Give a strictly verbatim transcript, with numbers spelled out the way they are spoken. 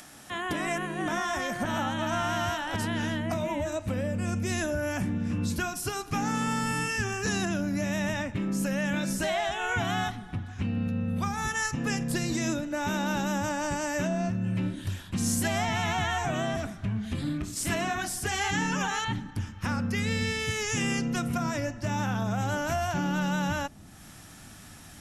In my heart, oh, a better view, still survive, yeah. Sarah, Sarah, what happened to you now? Sarah, Sarah, Sarah, how did the fire die?